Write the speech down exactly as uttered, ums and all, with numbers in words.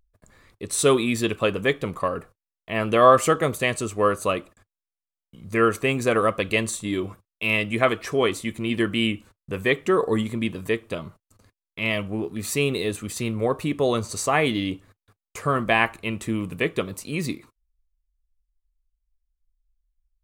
it's so easy to play the victim card. And there are circumstances where it's like, there are things that are up against you, and you have a choice. You can either be the victor or you can be the victim. And what we've seen is we've seen more people in society turn back into the victim. It's easy.